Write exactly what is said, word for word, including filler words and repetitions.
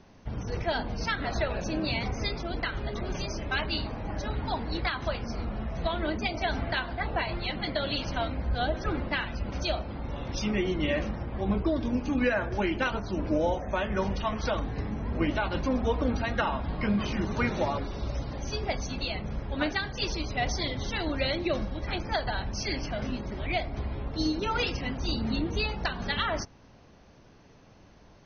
此刻，上海税务青年身处党的初心始发地中共一大会址，光荣见证党的百年奋斗历程和重大成就。新的一年，我们共同祝愿伟大的祖国繁荣昌盛，伟大的中国共产党更续辉煌。新的起点，我们将继续诠释税务人永不褪色的赤诚与责任，以优异成绩迎接党的二十。